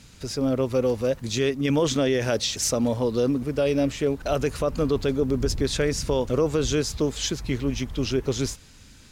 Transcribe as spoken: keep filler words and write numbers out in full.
Specjalne rowerowe, gdzie nie można jechać samochodem, wydaje nam się adekwatne do tego, by bezpieczeństwo rowerzystów, wszystkich ludzi, którzy korzystają